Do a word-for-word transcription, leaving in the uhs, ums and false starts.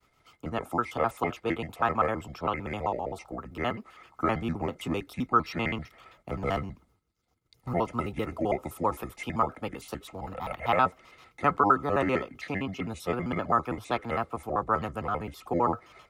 In that first half flashbanging time, Adams and Charlie Manning all scored again. Grandview went to a keeper change, and then ultimately get a goal at the four fifteen mark to make it six one at half. Kemper got a change in the seven minute mark of the second half before Brendan Vanami scored.